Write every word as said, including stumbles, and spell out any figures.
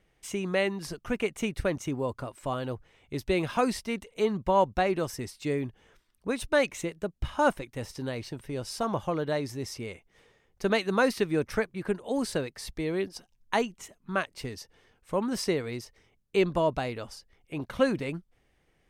The Men's Cricket T twenty World Cup final is being hosted in Barbados this June, which makes it the perfect destination for your summer holidays this year. To make the most of your trip, you can also experience eight matches from the series in Barbados, including